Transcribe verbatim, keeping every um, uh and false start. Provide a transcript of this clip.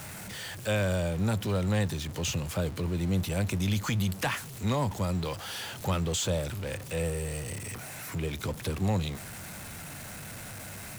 Eh, naturalmente si possono fare provvedimenti anche di liquidità, no? quando, quando serve. Eh, l'elicottero money